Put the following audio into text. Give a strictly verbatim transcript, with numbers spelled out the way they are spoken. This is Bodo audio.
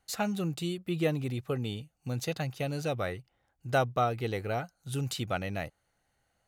सानजुनथि बिगियानगिरिफोरनि मोनसे थांखियानो जाबाय दाब्बा गेलेग्रा जुन्थि बानायनाय।